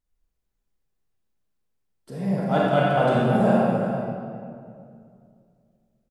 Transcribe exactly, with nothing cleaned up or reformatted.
Damn, I, I, I didn't know that.